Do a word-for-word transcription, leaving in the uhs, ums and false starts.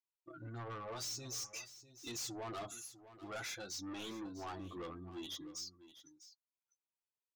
Novorossiysk is one of Russia's main wine-growing regions.